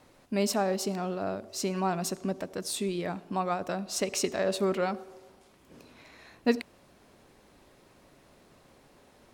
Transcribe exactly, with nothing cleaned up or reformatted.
Me ei saa ju siin olla siin maailmas, et mõtet, et süüa, magada, seksida ja surra. Need